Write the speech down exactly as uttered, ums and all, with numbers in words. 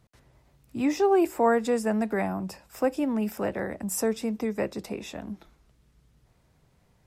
Usually forages in the ground, flicking leaf litter and searching through vegetation.